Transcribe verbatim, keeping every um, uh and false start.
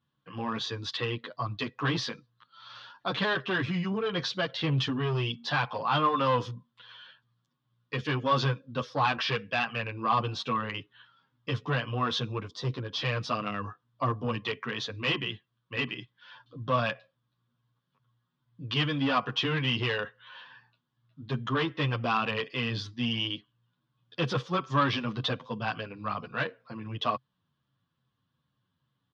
Morrison's take on Dick Grayson, a character who you wouldn't expect him to really tackle. I don't know if if it wasn't the flagship Batman and Robin story, if Grant Morrison would have taken a chance on our, our boy Dick Grayson. Maybe, maybe. But given the opportunity here, the great thing about it is the it's a flip version of the typical Batman and Robin, right? I mean, we talk